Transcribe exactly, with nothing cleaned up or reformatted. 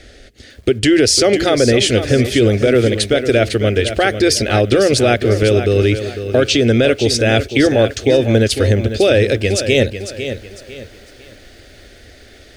But due to some combination of him feeling better than expected after Monday's practice and Al Durham's lack of availability, Archie and the medical staff earmarked twelve minutes for him to play against Gannon.